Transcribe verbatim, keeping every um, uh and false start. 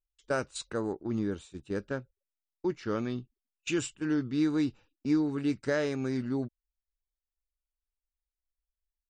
Штатского университета, ученый, честолюбивый и увлекаемый любовью